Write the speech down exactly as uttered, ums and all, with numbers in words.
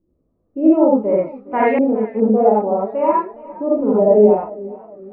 Hiru urtez tailerrez gunduetako askea, turno berria.